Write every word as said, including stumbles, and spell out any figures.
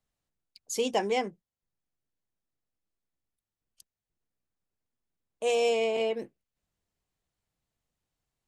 Sí, también. Eh,